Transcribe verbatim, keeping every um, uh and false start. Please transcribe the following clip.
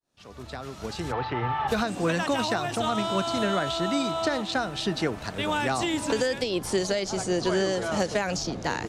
首度加入国庆游行，就和国人共享中华民国技能软实力，站上世界舞台的荣耀。这是第一次，所以其实就是很非常期待。